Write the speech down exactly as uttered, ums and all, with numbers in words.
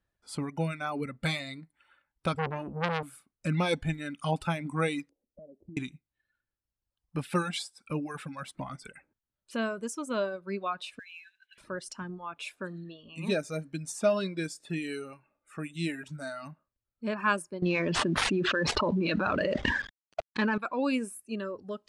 So we're going out with a bang. Talking about one of, in my opinion, all-time great, Kitty. But first, a word from our sponsor. So this was a rewatch for you, a first-time watch for me. Yes, I've been selling this to you for years now. It has been years since you first told me about it. And I've always, you know, looked